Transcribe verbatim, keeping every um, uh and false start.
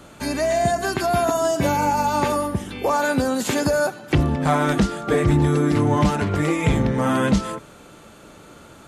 Hi, baby, do you wanna be mine?